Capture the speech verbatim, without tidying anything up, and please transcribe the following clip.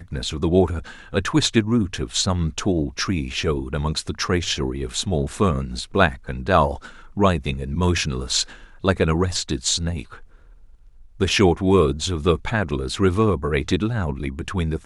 blackness of the water, a twisted root of some tall tree showed amongst the tracery of small ferns, black and dull, writhing and motionless, like an arrested snake. The short words of the paddlers reverberated loudly between the